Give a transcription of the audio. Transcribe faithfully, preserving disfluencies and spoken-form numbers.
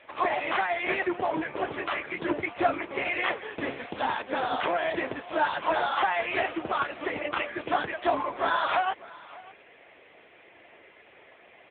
Hey, hey, if you want it, push it, nigga, you can come and get it. This is slide time, this is slide time. Hey, everybody say it, niggas, how they come around.